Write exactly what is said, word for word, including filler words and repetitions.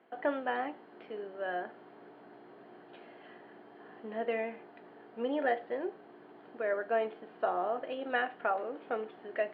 Welcome back to uh, another mini lesson where we're going to solve a math problem from Suzuka